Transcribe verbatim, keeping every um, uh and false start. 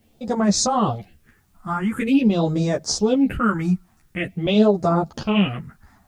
think of my song. Uh, you can email me at slim kermey at mail dot com.